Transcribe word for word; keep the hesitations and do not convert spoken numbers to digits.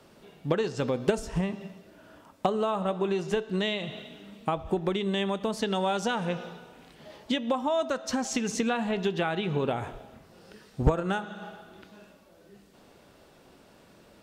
बड़े ज़बरदस्त हैं। अल्लाह रब्बुल इज़्ज़त ने आपको बड़ी नेमतों से नवाजा है। ये बहुत अच्छा सिलसिला है जो जारी हो रहा है, वरना